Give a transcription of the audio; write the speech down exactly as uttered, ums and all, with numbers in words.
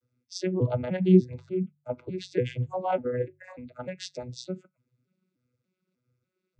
Civil amenities include a police station, a library, and an extensive